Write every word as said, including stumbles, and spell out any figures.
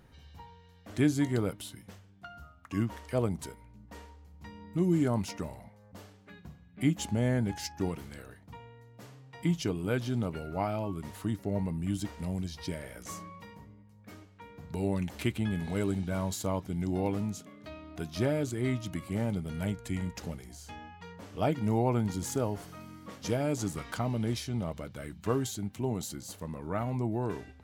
Dizzy Gillespie, Duke Ellington, Louis Armstrong, each man extraordinary, each a legend of a wild and free form of music known as jazz. Born kicking and wailing down south in New Orleans, the jazz age began in the nineteen twenties. Like New Orleans itself, jazz is a combination of a diverse influences from around the world